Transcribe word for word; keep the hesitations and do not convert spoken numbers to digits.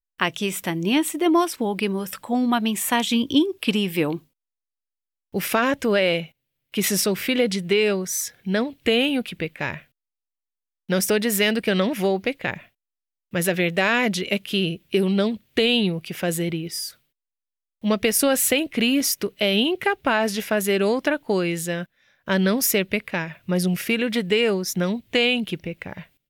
Aqui está Nancy DeMoss Wolgemuth com uma mensagem incrível. O fato é que se sou filha de Deus, não tenho que pecar. Não estou dizendo que eu não vou pecar, mas a verdade é que eu não tenho que fazer isso. Uma pessoa sem Cristo é incapaz de fazer outra coisa a não ser pecar, mas um filho de Deus não tem que pecar.